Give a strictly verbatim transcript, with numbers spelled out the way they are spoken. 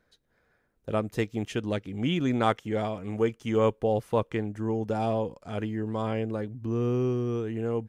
that I'm taking should like immediately knock you out and wake you up all fucking drooled out out of your mind, like blah, you know,